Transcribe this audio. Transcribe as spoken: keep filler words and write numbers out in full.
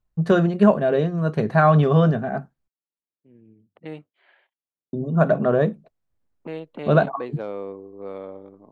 Chơi với những cái hội nào đấy, ơ, thể thao nhiều hơn chẳng hạn. Ừm, thế Những hoạt động nào đấy. thế Với bạn thế bây giờ, ờ